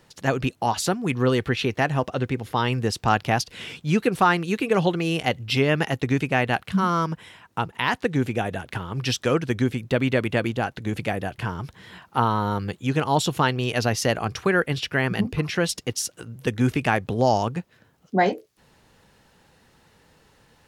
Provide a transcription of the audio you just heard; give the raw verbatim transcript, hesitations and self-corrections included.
That would be awesome. We'd really appreciate that. Help other people find this podcast. You can find, you can get a hold of me at jim at the goofy guy dot com, um, at the goofy guy dot com. Just go to the goofy, w w w dot the goofy guy dot com. Um, you can also find me, as I said, on Twitter, Instagram, and Pinterest. It's the Goofy Guy blog. Right.